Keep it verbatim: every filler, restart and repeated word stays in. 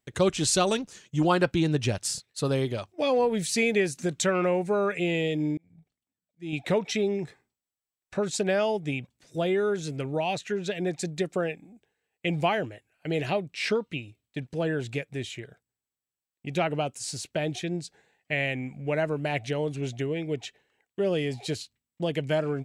the coach is selling, you wind up being the Jets. So there you go. Well, what we've seen is the turnover in the coaching personnel, the players and the rosters, and it's a different environment. I mean, how chirpy did players get this year? You talk about the suspensions and whatever Mac Jones was doing, which really is just like a veteran